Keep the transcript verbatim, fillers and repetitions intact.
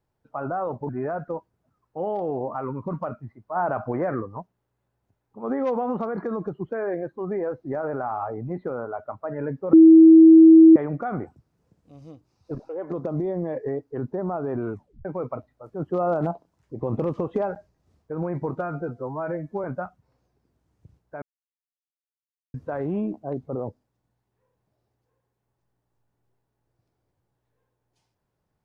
respaldado por candidato o a lo mejor participar, apoyarlo, ¿no? Como digo, vamos a ver qué es lo que sucede en estos días, ya de la inicio de la campaña electoral, que hay un cambio. Uh-huh. Por ejemplo, también eh, el tema del Consejo de Participación Ciudadana y Control Social, es muy importante tomar en cuenta. Está ahí, ay, perdón.